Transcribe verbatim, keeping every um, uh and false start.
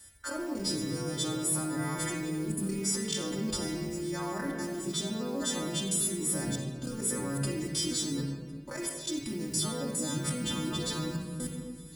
Coming to the village on Sunday afternoon, leaves your children playing in the yard, teach them a little attention season. Who is at work in the kitchen? Where's the chicken and toilets and